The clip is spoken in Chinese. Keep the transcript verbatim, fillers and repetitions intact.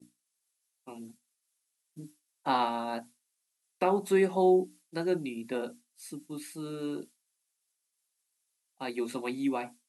嗯啊，到最后那个女的是不是啊有什么意外？